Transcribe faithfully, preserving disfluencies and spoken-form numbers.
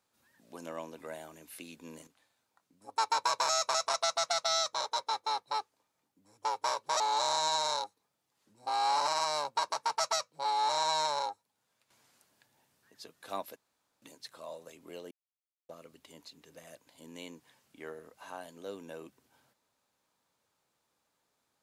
when they're on the ground and feeding. And it's a confidence call. They really pay a lot of attention to that. And then your high and low note